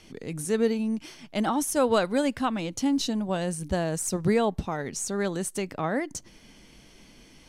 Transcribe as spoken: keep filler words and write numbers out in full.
exhibiting. And also what really caught my attention was the surreal part, surrealistic art.